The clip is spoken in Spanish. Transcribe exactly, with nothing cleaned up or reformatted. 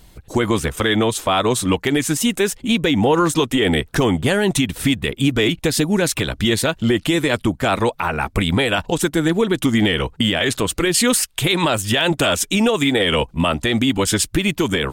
Juegos de frenos, faros, lo que necesites, eBay Motors lo tiene. Con Guaranteed Fit de eBay, te aseguras que la pieza le quede a tu carro a la primera o se te devuelve tu dinero. Y a estos precios, ¿qué más llantas y no dinero? Mantén vivo ese espíritu de